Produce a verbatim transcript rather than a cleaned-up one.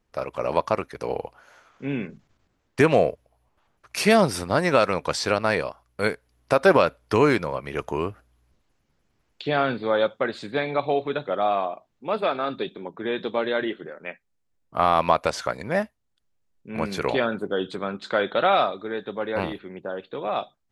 ってあるからわかるけど、うん。でも、ケアンズ何があるのか知らないよ。え、例えばどういうのが魅力？キアンズはやっぱり自然が豊富だから、まずは何と言ってもグレートバリアリーフだよね。ああー、まあ確かにね。もうん、ちろん。キアンズが一番近いから、グレートバリアリーうん。フ見たい人は、